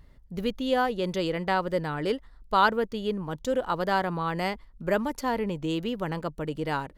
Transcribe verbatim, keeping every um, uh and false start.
த்விதியா என்ற இரண்டாவது நாளில் பார்வதியின் மற்றொரு அவதாரமான பிரம்மசாரிணி தேவி வணங்கப்படுகிறார்.